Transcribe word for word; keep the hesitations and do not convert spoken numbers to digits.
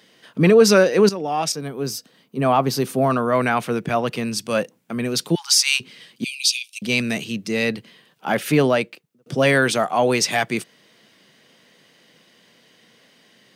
I mean, it was a it was a loss, and it was, you know, obviously four in a row now for the Pelicans. But I mean, it was cool to see Jonas have the game that he did. I feel like the players are always happy.